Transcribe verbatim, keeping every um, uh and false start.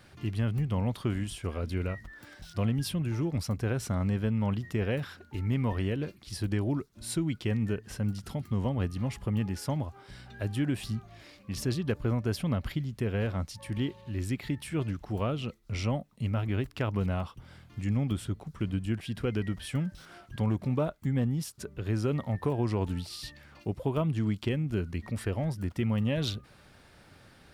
et bienvenue dans l'entrevue sur Radiola. Dans l'émission du jour, on s'intéresse à un événement littéraire et mémoriel qui se déroule ce week-end, samedi trente novembre et dimanche premier décembre, à Dieulefit. Il s'agit de la présentation d'un prix littéraire intitulé « Les Écritures du courage, Jean et Marguerite Carbonard », du nom de ce couple de Dieulefitois d'adoption dont le combat humaniste résonne encore aujourd'hui. Au programme du week-end, des conférences, des témoignages